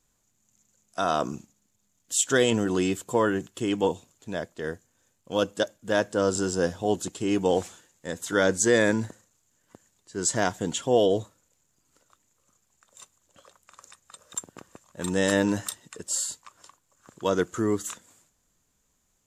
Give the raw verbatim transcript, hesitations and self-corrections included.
um, strain relief corded cable connector. What th that does is it holds a cable and it threads in to this half inch hole, and then it's weatherproof